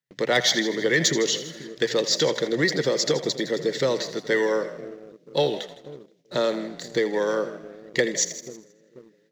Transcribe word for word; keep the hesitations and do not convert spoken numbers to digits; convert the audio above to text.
But actually, when we got into it, they felt stuck. And the reason they felt stuck was because they felt that they were old and they were getting